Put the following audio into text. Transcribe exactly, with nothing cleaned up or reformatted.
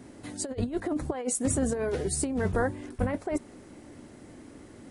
so that you can place, this is a seam ripper, when I place